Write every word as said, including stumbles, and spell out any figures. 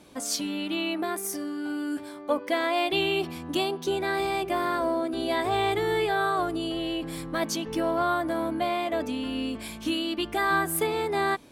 走りますおかえり元気な笑顔に会えるように街今日のメロディー響かせない